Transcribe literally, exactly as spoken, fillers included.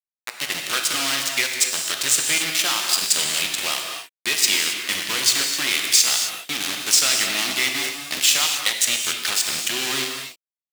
in personalized gifts from participating shops until May twelfth. This year, embrace your creative side. Use what the side your mom gave you and shop Etsy for custom jewelry,